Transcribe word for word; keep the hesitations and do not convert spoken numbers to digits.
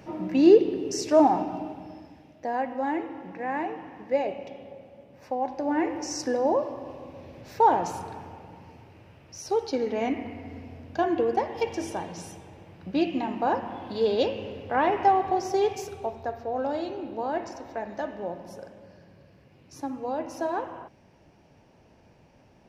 weak, strong. Third one, dry, wet. Fourth one, slow, fast. So children, come to the exercise. Bit number A. Write the opposites of the following words from the box. Some words are